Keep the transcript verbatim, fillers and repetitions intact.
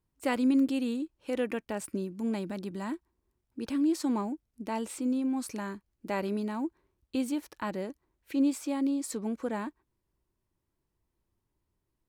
जारिमिनगिरि हेर'ड'टासनि बुंनाय बादिब्ला, बिथांनि समाव दालसिनि मस्ला दारिमिनाव इजिप्ट आरो फिनिशियानि सुबुंफोरा